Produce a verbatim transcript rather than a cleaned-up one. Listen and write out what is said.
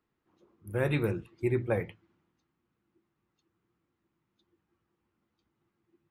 Very well, he replied.